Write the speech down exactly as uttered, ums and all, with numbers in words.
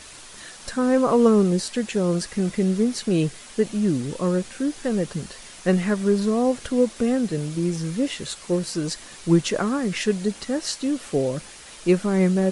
Time alone, Mister Jones, can convince me that you are a true penitent, and have resolved to abandon these vicious courses, which I should detest you for, if I met